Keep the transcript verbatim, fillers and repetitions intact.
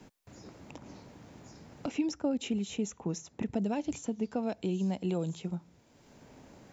уфимское училище искусств преподаватель садыкова ирина леонтьева